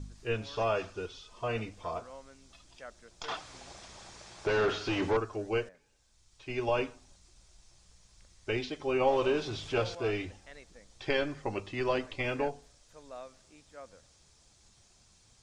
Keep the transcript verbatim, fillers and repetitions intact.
inside this hiney pot. There's the vertical wick tea light. Basically all it is is just a tin from a tea light candle. To love each other.